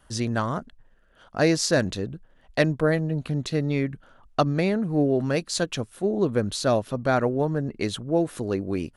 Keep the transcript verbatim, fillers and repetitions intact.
is he not?" I assented, and Brandon continued, "A man who will make such a fool of himself about a woman is woefully weak.